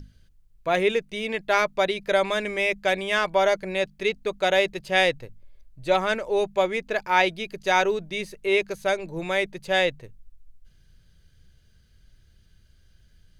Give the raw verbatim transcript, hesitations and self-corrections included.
पहिल तीनटा परिक्रमणमे कनिआँ बरक नेतृत्व करैत छथि, जहन ओ पवित्र आगिक चारू दिस एक सङ्ग घुमैत छथि।